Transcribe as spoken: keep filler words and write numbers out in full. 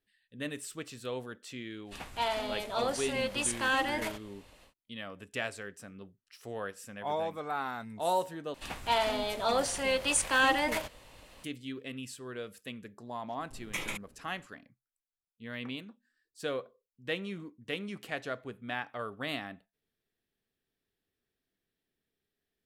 And then it switches over to and like also the wind discarded through, you know, the deserts and the forests and everything. All the lands. All through the and also discarded. Give you any sort of thing to glom onto in terms of time frame. You know what I mean? So then you then you catch up with Matt or Rand.